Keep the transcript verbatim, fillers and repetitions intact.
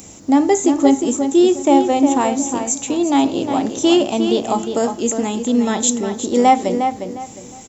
Number sequence is T seven five six three nine eight one K and date of birth is nineteenth March twenty eleven.